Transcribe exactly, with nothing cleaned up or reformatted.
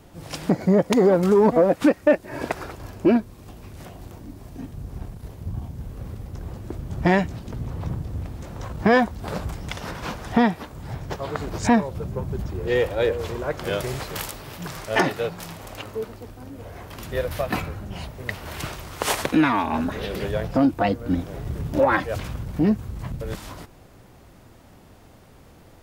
Gần luôn rồi. Hả? Hả? Hả? Of the property. Yeah, oh yeah. They like the attention. Yeah, he does. Where did you find it? He had a fuss. No, yeah, don't bite me. Why? Yeah. Hmm?